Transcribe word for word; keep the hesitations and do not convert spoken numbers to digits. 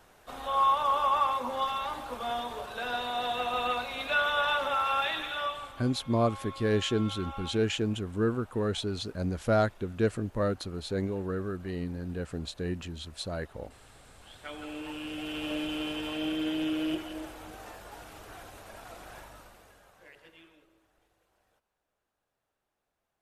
Hence modifications in positions of river courses and the fact of different parts of a single river being in different stages of cycle.